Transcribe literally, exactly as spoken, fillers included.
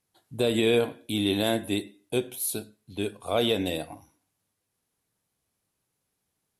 D'ailleurs, il est l'un des hubs de Ryanair.